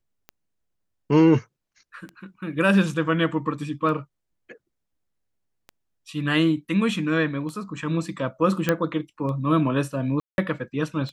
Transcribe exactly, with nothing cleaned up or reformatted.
Mm, Gracias, Estefanía, por participar. Sinaí, tengo diecinueve, me gusta escuchar música, puedo escuchar cualquier tipo, no me molesta, me gusta ir a cafeterías, me